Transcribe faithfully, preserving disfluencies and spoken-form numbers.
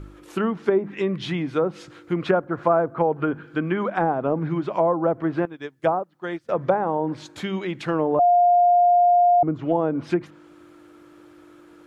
through faith in Jesus, whom chapter five called the, the new Adam, who is our representative, God's grace abounds to eternal life. Romans one, six.